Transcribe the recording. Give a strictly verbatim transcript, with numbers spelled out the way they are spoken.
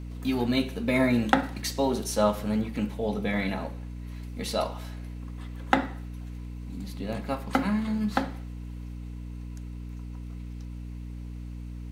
you will make the bearing expose itself, and then you can pull the bearing out yourself. Just do that a couple times.